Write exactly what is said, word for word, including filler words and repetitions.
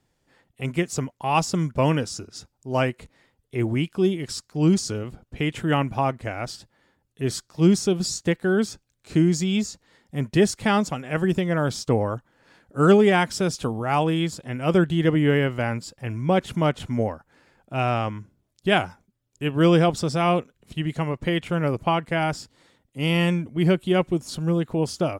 and get some awesome bonuses like a weekly exclusive Patreon podcast, exclusive stickers, koozies, and discounts on everything in our store, early access to rallies and other D W A events, and much, much more. Um, yeah, it really helps us out if you become a patron of the podcast, and we hook you up with some really cool stuff.